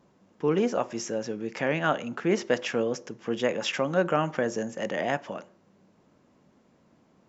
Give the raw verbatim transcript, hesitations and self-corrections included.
police officers will be carrying out increased patrols to project a stronger ground presence at the airport